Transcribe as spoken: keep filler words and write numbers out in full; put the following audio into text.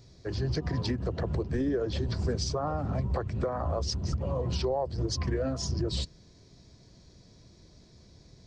A gente acredita, para poder a gente começar a impactar as, os jovens, as crianças e as